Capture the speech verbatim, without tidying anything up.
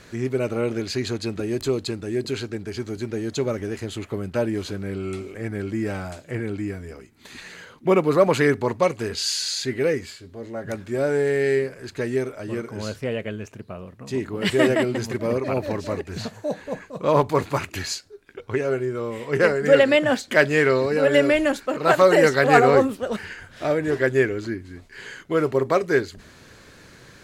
Participen a través del seis ochenta y ocho, ochenta y ocho, setenta y siete ochenta y ocho para que dejen sus comentarios en el, en el día, en el día de hoy. Bueno, pues vamos a ir por partes, si queréis, por la cantidad de... Es que ayer... ayer bueno, como es... decía Jack el Destripador, ¿no? Sí, como decía Jack el Destripador, vamos por partes. Vamos por partes. Hoy ha venido... Hoy ha venido duele menos. Cañero. Hoy duele ha venido, menos por Rafa partes. Rafa ha venido cañero hoy. Ha venido cañero, sí, sí. Bueno, por partes...